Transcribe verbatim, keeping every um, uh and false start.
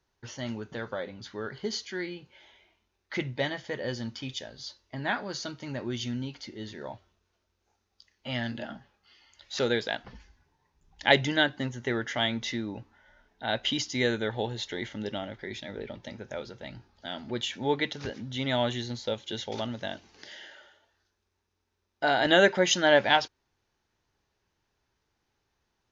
thing with their writings, where history could benefit us and teach us. And that was something that was unique to Israel. And uh, so there's that. I do not think that they were trying to uh, piece together their whole history from the dawn of creation. I really don't think that that was a thing. Um, which we'll get to the genealogies and stuff. Just hold on with that. Uh, another question that I've asked